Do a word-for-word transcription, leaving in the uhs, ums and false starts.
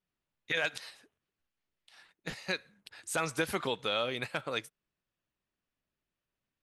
Yeah, that sounds difficult though, you know, like